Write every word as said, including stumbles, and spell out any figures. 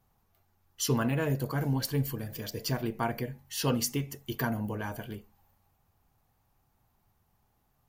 Su manera de tocar muestra influencias de Charlie Parker, Sonny Stitt y Cannonball Adderley.